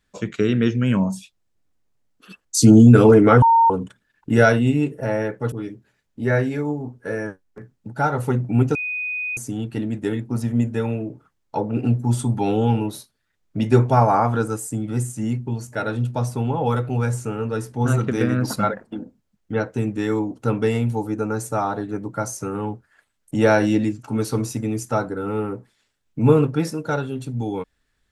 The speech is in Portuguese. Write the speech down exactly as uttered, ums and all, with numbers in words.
Fiquei mesmo em off. Sim, não, imagina. E aí, é, pode ir. E aí eu, é, cara, foi muita assim que ele me deu, ele, inclusive me deu um, algum, um curso bônus, me deu palavras assim, versículos, cara, a gente passou uma hora conversando, a Ah, esposa que dele, do benção. cara que me atendeu, também é envolvida nessa área de educação, e aí ele começou a me seguir no Instagram. Mano, pensa num cara gente boa.